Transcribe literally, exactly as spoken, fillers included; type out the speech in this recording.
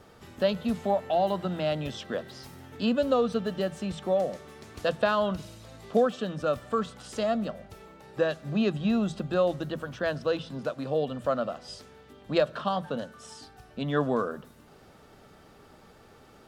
Thank you for all of the manuscripts, even those of the Dead Sea Scroll, that found portions of First Samuel that we have used to build the different translations that we hold in front of us. We have confidence in your word.